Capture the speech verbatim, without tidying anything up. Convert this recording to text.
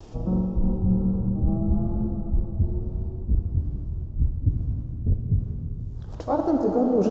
W czwartym tygodniu